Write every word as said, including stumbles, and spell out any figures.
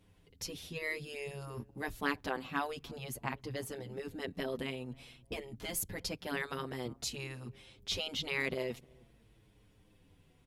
to hear you reflect on how we can use activism and movement building in this particular moment to change narrative,